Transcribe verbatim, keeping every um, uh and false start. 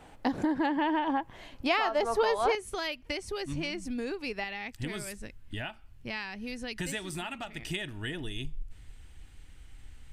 Yeah, this was his like this was mm-hmm. his movie. That actor was, was like yeah, yeah. He was like because it was was was not about the kid really.